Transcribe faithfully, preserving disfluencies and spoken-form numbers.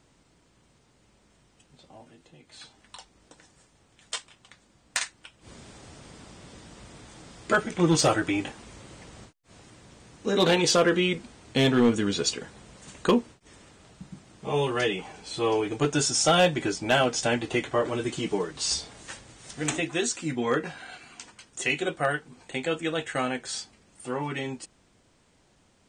That's all it takes. Perfect little solder bead. Little tiny solder bead, and remove the resistor. Cool? Alrighty, so we can put this aside because now it's time to take apart one of the keyboards. We're going to take this keyboard, take it apart, take out the electronics, throw it into